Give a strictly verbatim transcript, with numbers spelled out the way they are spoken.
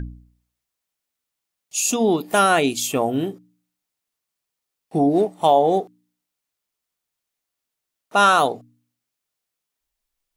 树袋熊、狐猴、豹。